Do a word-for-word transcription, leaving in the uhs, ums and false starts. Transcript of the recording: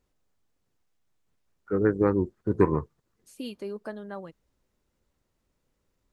Creo que es tu, tu turno. Sí, estoy buscando una buena.